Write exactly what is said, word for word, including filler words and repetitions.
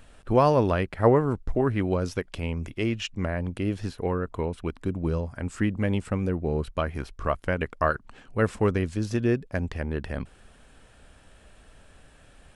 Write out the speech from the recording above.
To all alike, however poor he was that came, the aged man gave his oracles with good will, and freed many from their woes by his prophetic art, wherefore they visited and tended him.